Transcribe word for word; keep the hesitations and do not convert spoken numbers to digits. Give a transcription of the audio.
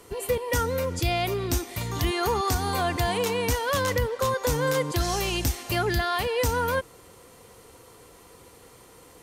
Xin nắng chén rượu ở đây, đừng có từ chối kêu lại.